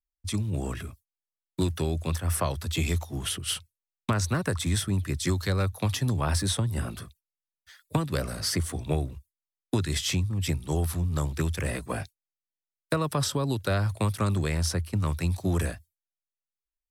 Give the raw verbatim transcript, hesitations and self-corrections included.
de um olho. Lutou contra a falta de recursos, mas nada disso impediu que ela continuasse sonhando. Quando ela se formou, o destino de novo não deu trégua. Ela passou a lutar contra uma doença que não tem cura.